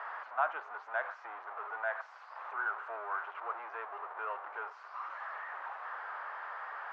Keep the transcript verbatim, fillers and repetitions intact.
not just this next season, but the next three or four, just what he's able to build, because